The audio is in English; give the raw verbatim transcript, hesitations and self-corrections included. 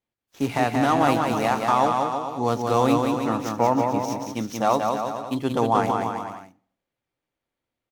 He had no idea how he was going to transform his, himself into the wine.